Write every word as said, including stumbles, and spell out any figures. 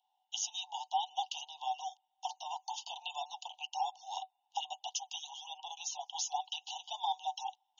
इसलिए बहतान न कहने वालों और तवक्कुफ करने वालों पर इताब हुआ। अलबत्ता चूंकि ये हुजूर अनवर अलैहिस्सलातु वस्सलाम के घर का मामला था